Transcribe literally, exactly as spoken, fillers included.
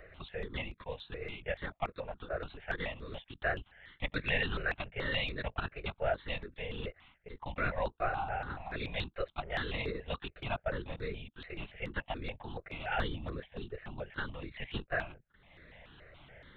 no sé, médicos, eh, ya sea parto natural o cesárea en un hospital, eh, pues le den una cantidad de dinero para que ella pueda hacer, eh, eh, comprar ropa, alimentos, pañales, lo que quiera para el bebé, y pues ella se sienta también como que, ay, no me estoy desembolsando, y se sienta